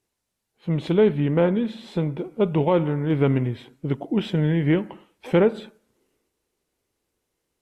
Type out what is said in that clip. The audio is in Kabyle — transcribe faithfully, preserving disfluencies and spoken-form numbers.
Temmeslay d yiman-is send ad d-uɣalen idammen-is, deg usnidi tefra-tt.